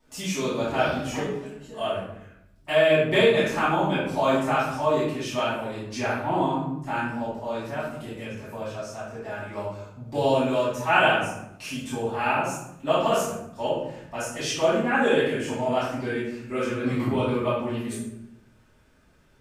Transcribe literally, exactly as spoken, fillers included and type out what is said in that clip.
تی شد و تبدیل شد. آره. بین تمام پایتخت‌های کشورهای جهان تنها پایتختی که ارتفاعش از سطح دریا بالاتر از کیتو هست لاپاسه. خب پس اشکالی نداره که شما وقتی دارید راجع به اکوادور و بولیوی